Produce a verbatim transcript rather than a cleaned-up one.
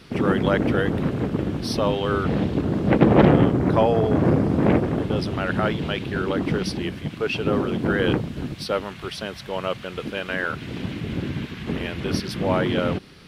Electric, solar, um, coal. It doesn't matter how you make your electricity. If you push it over the grid, seven percent is going up into thin air. And this is why uh,